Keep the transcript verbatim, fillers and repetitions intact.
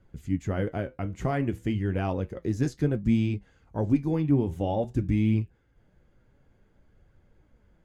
the future. I, I, I'm trying to figure it out. Like, is this going to be, are we going to evolve to be